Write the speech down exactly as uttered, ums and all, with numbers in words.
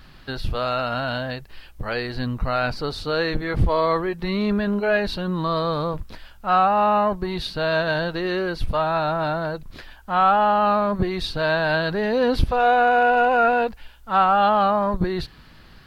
satisfied. Praising Christ the Savior for redeeming grace and love, I'll be satisfied. I'll be satisfied. I'll be